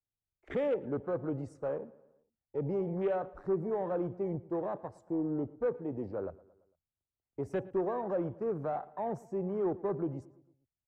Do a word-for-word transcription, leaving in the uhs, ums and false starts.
crée le peuple d'Israël, eh bien, il lui a prévu en réalité une Torah parce que le peuple est déjà là. Et cette Torah, en réalité, va enseigner au peuple d'Israël